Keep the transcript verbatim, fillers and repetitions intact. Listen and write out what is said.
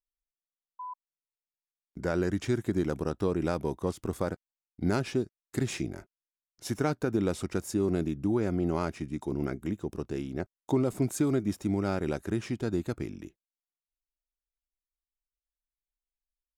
Dalle ricerche dei laboratori Labo Cosprofar nasce Crescina. Si tratta dell'associazione di due amminoacidi con una glicoproteina con la funzione di stimolare la crescita dei capelli.